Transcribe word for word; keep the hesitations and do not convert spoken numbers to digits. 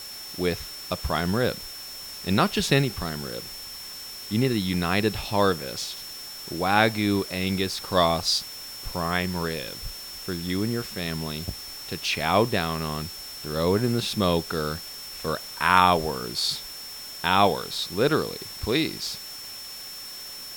with a prime rib. And not just any prime rib. You need a United Harvest Wagyu Angus cross prime rib for you and your family to chow down on, throw it in the smoker for hours. Hours, literally, please.